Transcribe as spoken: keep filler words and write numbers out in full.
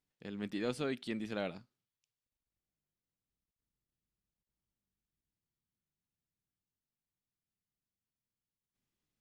El mentiroso y quién dice la verdad.